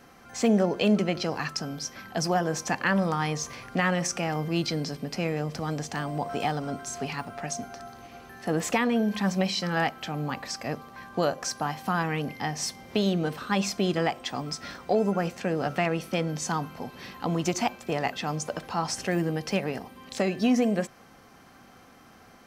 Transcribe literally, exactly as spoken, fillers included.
single individual atoms, as well as to analyse nanoscale regions of material to understand what the elements we have are present. So the scanning transmission electron microscope works by firing a beam of high-speed electrons all the way through a very thin sample, and we detect the electrons that have passed through the material. So using the